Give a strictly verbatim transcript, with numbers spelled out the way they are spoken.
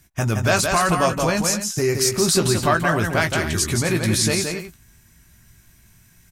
And the, and best, the best part, part about Quince, they exclusively partner with factories committed to safe